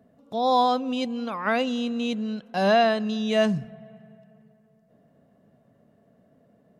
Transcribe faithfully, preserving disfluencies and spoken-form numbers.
min aynin aniyah